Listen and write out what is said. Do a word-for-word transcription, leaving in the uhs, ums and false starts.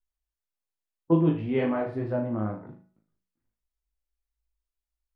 Todo dia é mais desanimado.